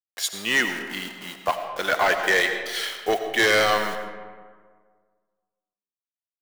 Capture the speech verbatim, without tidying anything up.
New i I P A, eller I P A. Och eh,